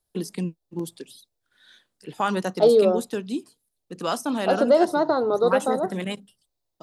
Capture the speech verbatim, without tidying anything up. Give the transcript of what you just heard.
السكين بوسترز. الحقن بتاعت السكين ايوه بوستر دي بتبقى اصلا اه هيلورونيك تصدقني اسيد سمعت عن الموضوع ده معاه شويه فعلا. فيتامينات.